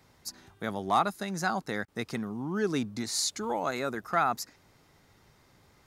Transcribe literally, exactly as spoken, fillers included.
We have a lot of things out there that can really destroy other crops.